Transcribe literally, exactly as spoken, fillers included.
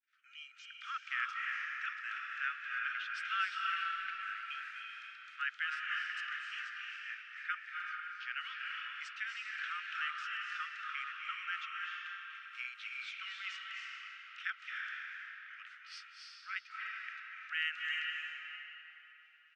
Nici podcast, doamne, vreau și slide, my business expertise in complex general is turning complex and complicated knowledge engaging stories, captivating audiences, right, brand